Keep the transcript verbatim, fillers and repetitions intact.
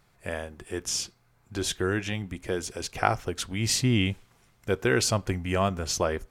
And it's discouraging because as Catholics, we see that there is something beyond this life.